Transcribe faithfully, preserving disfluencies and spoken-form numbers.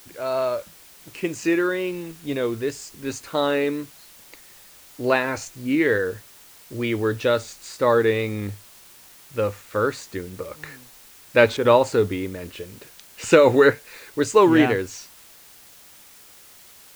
uh, considering, you know, this this time last year, we were just starting the first Dune book. Mm. That should also be mentioned. So we're we're slow readers.